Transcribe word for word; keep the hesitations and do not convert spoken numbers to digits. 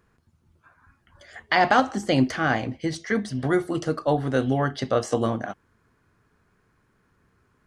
At about the same time, his troops briefly took over the lordship of Salona.